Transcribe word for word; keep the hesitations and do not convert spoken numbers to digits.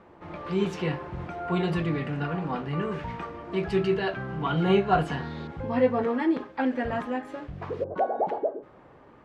please क्या पहिलोचोटि भेट हुँदा पनि भन्दैनौ एकचोटि त भन्नै पर्छ भरे भनौ न नि अनि त लाज लाग्छ